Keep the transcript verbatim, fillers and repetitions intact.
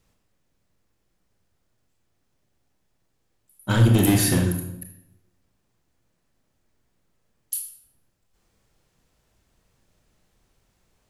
Ai, que delícia.